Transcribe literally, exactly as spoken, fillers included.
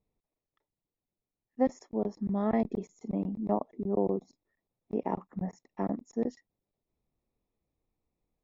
"This was my destiny, not yours," the alchemist answered.